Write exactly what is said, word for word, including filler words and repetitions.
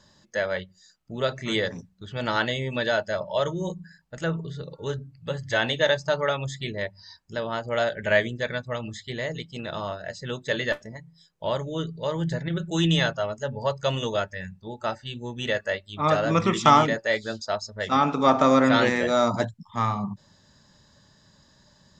है भाई, पूरा क्लियर। तो उसमें नहाने में भी मजा आता है। और वो मतलब उस वो बस जाने का रास्ता थोड़ा मुश्किल है, मतलब वहाँ थोड़ा ड्राइविंग करना थोड़ा मुश्किल है, लेकिन अ, ऐसे लोग चले जाते हैं। और वो और वो झरने पे कोई नहीं आता, मतलब बहुत कम लोग आते हैं, तो वो काफी वो भी रहता है कि हाँ ज्यादा मतलब भीड़ भी नहीं शांत रहता है, एकदम साफ सफाई भी। शांत वातावरण शांत है। रहेगा। अच- हाँ